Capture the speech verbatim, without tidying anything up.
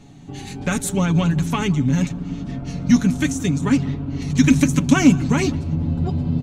That's why I wanted to find you, man. You can fix things, right? You can fix the plane, right?